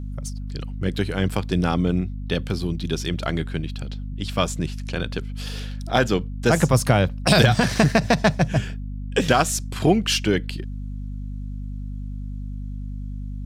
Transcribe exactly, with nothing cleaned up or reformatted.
Fast. Genau. Merkt euch einfach den Namen der Person, die das eben angekündigt hat. Ich war es nicht, kleiner Tipp. Also, das, danke, Pascal. Ja, das Prunkstück